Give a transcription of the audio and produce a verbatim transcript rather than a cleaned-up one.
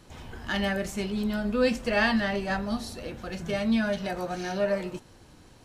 Ana Bercelino, nuestra Ana, digamos, eh, por este año es la gobernadora del distrito.